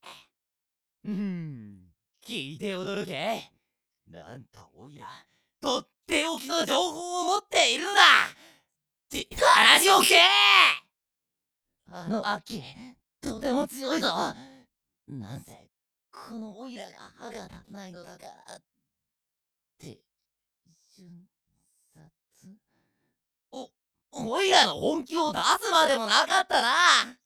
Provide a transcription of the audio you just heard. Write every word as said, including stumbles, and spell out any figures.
うん、聞いて驚け。なんとおいら、とっておきの情報を持っているのだって話を聞け。あのアッキー、とても強いぞ。なんせ、このおいらが歯が立たないのだから。って、瞬殺お、おいらの本気を出すまでもなかったな。